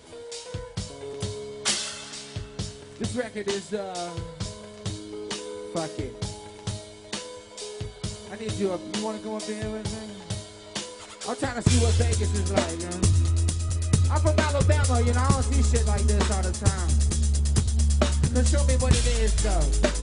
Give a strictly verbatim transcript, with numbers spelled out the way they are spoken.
This record is, uh, fuck it. I need you up. You want to come up here with me? I'm trying to see what Vegas is like, you know? I'm from Alabama, you know, I don't see shit like this all the time. So show me what it is, though.